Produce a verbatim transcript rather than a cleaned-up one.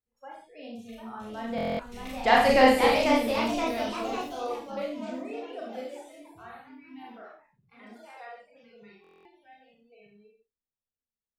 Equestrian team on Monday. Jessica, Jessica, Jessica, been dreaming of this since I remember. And